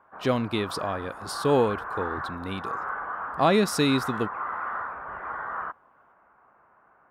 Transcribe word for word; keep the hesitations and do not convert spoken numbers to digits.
Jon gives Arya a sword called Needle. Arya sees that the